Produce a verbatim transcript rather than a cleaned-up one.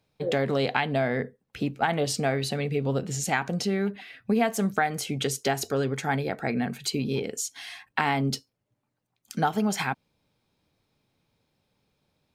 Anecdotally, I know people, I just know so many people that this has happened to. We had some friends who just desperately were trying to get pregnant for two years and nothing was happening.